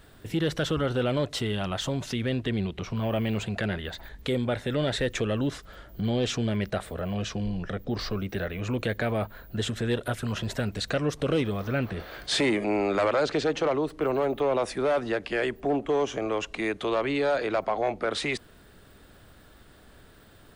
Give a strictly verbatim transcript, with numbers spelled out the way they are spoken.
Decir a estas horas de la noche, a las once y veinte minutos, una hora menos en Canarias, que en Barcelona se ha hecho la luz, no es una metáfora, no es un recurso literario, es lo que acaba de suceder hace unos instantes. Carlos Torreiro, adelante. Sí, la verdad es que se ha hecho la luz, pero no en toda la ciudad, ya que hay puntos en los que todavía el apagón persiste.